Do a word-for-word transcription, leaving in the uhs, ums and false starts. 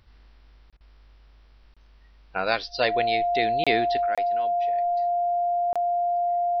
Now that's to say when you do new to create an object.